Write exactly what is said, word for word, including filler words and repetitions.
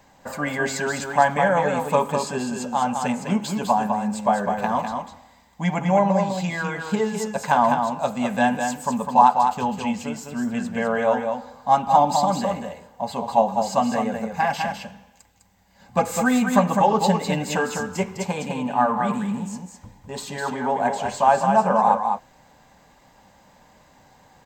three-year series primarily focuses on Saint Luke's divinely inspired account, we would normally hear his account of the events from the plot to kill Jesus through his burial on Palm Sunday, also called the Sunday of the Passion. But freed from the bulletin inserts dictating our readings, this year we will exercise another option.